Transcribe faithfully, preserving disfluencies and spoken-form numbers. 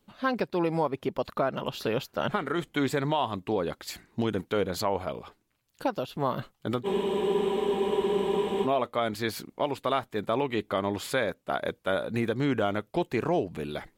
hänkä tuli muovikipot kainalossa jostain? Hän ryhtyi sen maahan tuojaksi muiden töidensä ohella. Katos vaan. Entä... No alkaen siis alusta lähtien tämä logiikka on ollut se, että, että niitä myydään kotirouville.